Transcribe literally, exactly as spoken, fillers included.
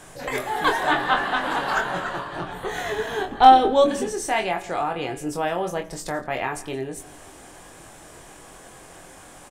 uh, well, this is a SAG-AFTRA audience, and so I always like to start by asking, and this